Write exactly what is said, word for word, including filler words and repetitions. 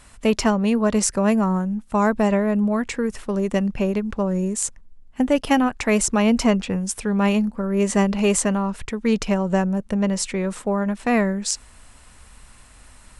They tell me what is going on far better and more truthfully than paid employees, and they cannot trace my intentions through my inquiries and hasten off to retail them at the Ministry of Foreign Affairs.